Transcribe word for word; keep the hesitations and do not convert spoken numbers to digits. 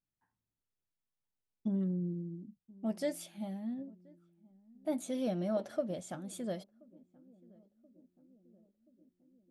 嗯，我之前，但其实也没有特别详细的